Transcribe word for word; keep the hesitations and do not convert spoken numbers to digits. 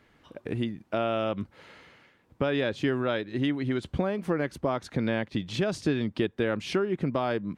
He, um, but yes, you're right. He he was playing for an Xbox Connect. He just didn't get there. I'm sure you can buy